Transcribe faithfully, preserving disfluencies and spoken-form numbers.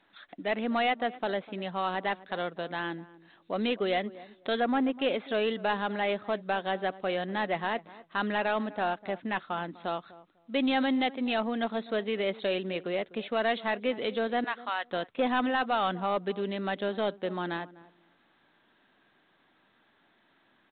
در حمایت از فلسطینی ها هدف قرار دادند و میگویند تا زمانی که اسرائیل به حمله خود به غزه پایان ندهد حمله را متوقف نخواهند ساخت. بنیامین نتانیاهو نخست وزیر اسرائیل میگوید کشورش هرگز اجازه نخواهد داد که حمله به آنها بدون مجازات بماند.